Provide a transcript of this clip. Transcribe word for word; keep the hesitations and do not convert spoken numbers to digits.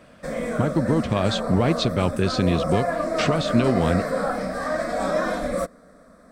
Michael Grothaus writes about this in his book, Trust No One.